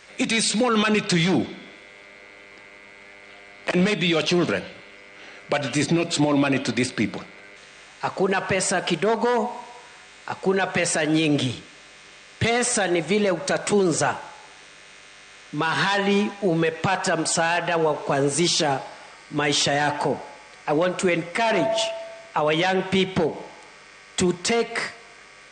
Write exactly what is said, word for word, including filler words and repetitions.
It is small money to you and maybe your children, but it is not small money to these people. Hakuna pesa kidogo, hakuna pesa nyingi. Pesa ni vile utatunza mahali umepata msaada wa kuanzisha maisha yako. I want to encourage our young people to take